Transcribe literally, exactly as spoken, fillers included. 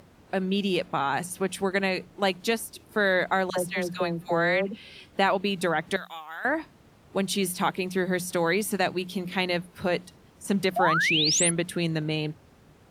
immediate boss, which we're going to, like, just for our listeners going forward, that will be Director R when she's talking through her story, so that we can kind of put some differentiation between the main